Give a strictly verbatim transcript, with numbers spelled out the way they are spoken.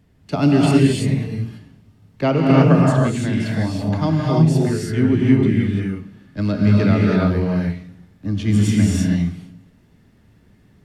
to understand. God, open our hearts to be transformed. Come, Holy Spirit, do what you do, and let me get out of the way. In Jesus' name.